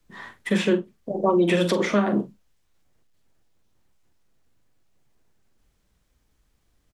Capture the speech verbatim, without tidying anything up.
就是我到底就是走出来了。